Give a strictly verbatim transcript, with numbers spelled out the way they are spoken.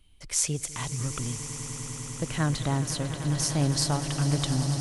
Succeeds admirably, the Count had answered in the same soft undertone.